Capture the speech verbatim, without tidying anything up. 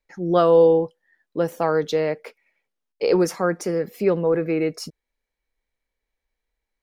low, lethargic. It was hard to feel motivated to